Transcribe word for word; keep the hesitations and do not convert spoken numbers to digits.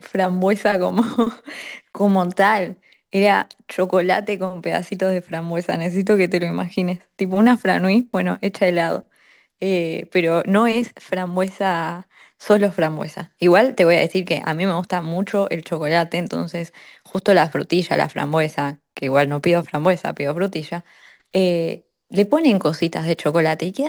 frambuesa como, como tal. Era chocolate con pedacitos de frambuesa. Necesito que te lo imagines. Tipo una franui, bueno, hecha helado. Eh, pero no es frambuesa, solo frambuesa. Igual te voy a decir que a mí me gusta mucho el chocolate, entonces justo la frutilla, la frambuesa, que igual no pido frambuesa, pido frutilla, eh, le ponen cositas de chocolate y queda